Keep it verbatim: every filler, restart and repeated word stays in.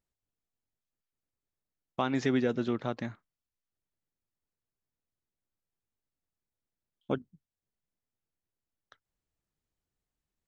पानी से भी ज्यादा जो उठाते हैं। और